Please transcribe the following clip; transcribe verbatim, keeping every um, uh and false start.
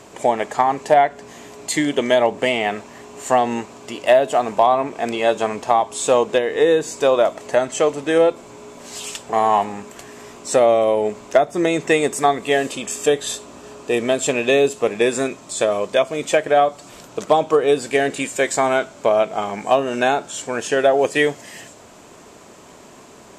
point of contact to the metal band from the edge on the bottom and the edge on the top. So there is still that potential to do it. Um, so that's the main thing. It's not a guaranteed fix. They mentioned it is, but it isn't. So definitely check it out. The bumper is a guaranteed fix on it, but um, other than that, just want to share that with you.